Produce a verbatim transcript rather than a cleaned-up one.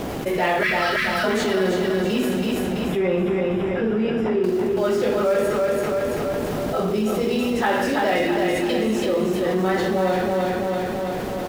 that that social obesity during could lead to osteoporosis, obesity, type two diabetes, kidney stones, and much more.